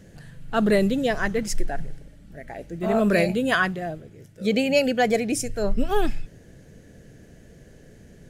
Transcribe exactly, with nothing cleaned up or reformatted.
branding yang ada di sekitar gitu mereka itu. Jadi oh, membranding okay. yang ada begitu. Jadi ini yang dipelajari di situ. Mm-mm.